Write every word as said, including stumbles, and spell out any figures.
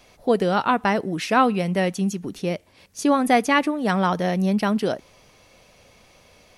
获得二百五十澳元的经济补贴，希望在家中养老的年长者